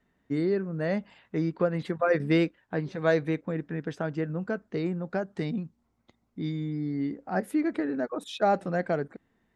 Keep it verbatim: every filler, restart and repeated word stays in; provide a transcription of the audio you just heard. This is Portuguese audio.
dinheiro, né? E quando a gente vai ver, a gente vai ver com ele para emprestar um dinheiro, nunca tem, nunca tem. E aí fica aquele negócio chato, né, cara?